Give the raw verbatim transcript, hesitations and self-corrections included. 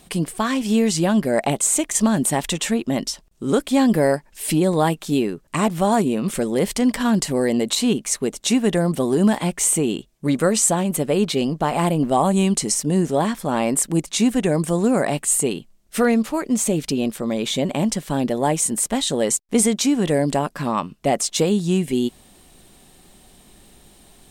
looking five years younger at six months after treatment. Look younger, feel like you. Add volume for lift and contour in the cheeks with Juvederm Voluma X C. Reverse signs of aging by adding volume to smooth laugh lines with Juvederm Volure X C. For important safety information and to find a licensed specialist, visit Juvederm dot com. That's J U V